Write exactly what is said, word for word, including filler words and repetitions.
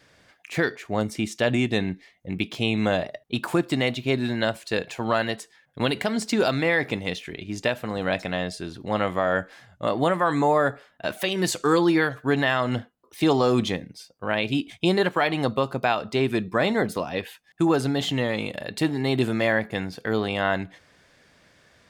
church once he studied and, and became uh, equipped and educated enough to, to run it. And when it comes to American history, he's definitely recognized as one of our uh, one of our more uh, famous, earlier, renowned theologians, right? He he ended up writing a book about David Brainerd's life, who was a missionary uh, to the Native Americans early on.